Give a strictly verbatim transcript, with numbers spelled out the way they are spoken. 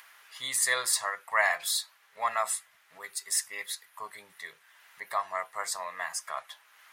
He sells her crabs, one of which escapes cooking to become her personal mascot.